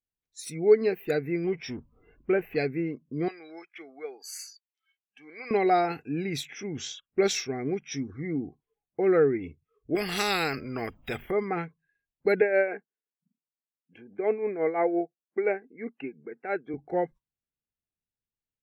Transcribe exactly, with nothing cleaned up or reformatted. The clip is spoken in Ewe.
siwo nye fiaviŋutsu kple fiavinyɔnuwo tso Wales. Dununɔla Liz Truss kple srɔ̃a ŋutsu Hugh O'Leary wo hã nɔ teƒe ma kpe ɖe dudɔnunɔlawo kple U K gbetadukɔ